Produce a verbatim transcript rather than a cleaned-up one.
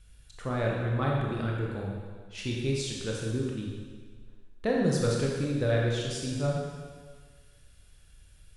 Trial remained to be undergone. She faced it resolutely. Tell Miss Westerfield that I wish to see her.